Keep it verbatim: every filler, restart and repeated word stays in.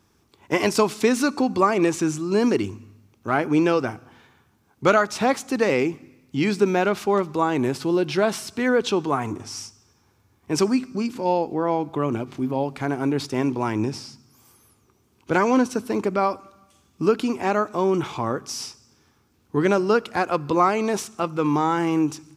And so physical blindness is limiting, right? We know that. But our text today, use the metaphor of blindness, will address spiritual blindness. And so we, we've all, we're all grown up. We've all kind of understand blindness. But I want us to think about looking at our own hearts. We're going to look at a blindness of the mind